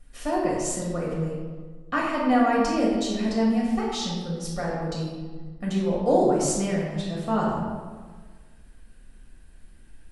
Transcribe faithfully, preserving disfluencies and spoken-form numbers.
"Fergus," said Waverley, "I had no idea that you had any affection for Miss Bradwardine, and you were always sneering at her father."